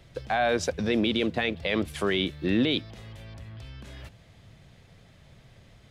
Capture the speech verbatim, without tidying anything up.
as the medium tank M three Li.